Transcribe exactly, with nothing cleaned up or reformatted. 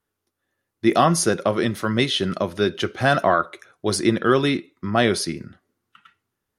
The onset of information of the Japan arc was in early Miocene.